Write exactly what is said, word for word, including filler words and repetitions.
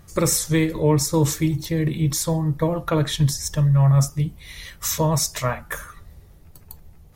Expressway also featured its own toll collection system known as the FasTrak.